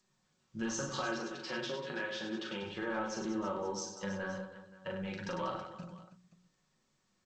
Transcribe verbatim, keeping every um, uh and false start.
This implies a potential connection between curiosity levels and the amygdala.